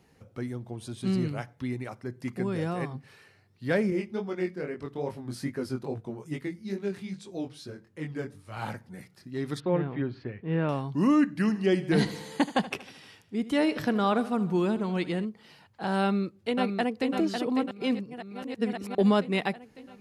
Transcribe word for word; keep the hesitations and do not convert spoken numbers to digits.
byeenkomste soos die mm. rugby en die atletiek en, ja. en jy het nou maar net 'n repertoire van musiek as dit opkom. Jy kan enigiets opsit en dit werk net. Jy verstaan wat ja. ek vir jou sê. Ja. Hoe doen jy dit? Weet jy, genade van bo, nommer een. Um, en, ek, um, en ek dink dit is omdat, omdat nee, ek